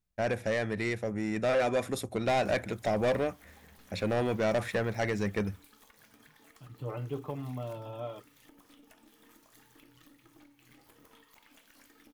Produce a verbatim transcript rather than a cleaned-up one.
عارف هيعمل ايه، فبيضيع بقى فلوسه كلها على الاكل بتاع بره، عشان هو ما بيعرفش يعمل حاجه زي كده. انتوا عندكم آه،